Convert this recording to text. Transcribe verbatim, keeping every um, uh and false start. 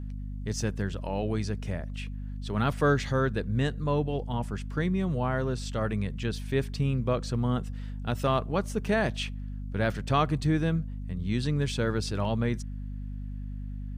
It's that there's always a catch. So when I first heard that Mint Mobile offers premium wireless starting at just fifteen bucks a month, I thought, what's the catch? But after talking to them and using their service, it all made sense.